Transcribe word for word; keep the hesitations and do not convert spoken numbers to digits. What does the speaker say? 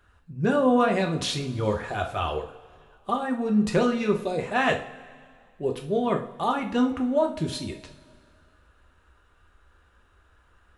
No, I haven't seen your half hour. I wouldn't tell you if I had. What's more, I don't want to see it.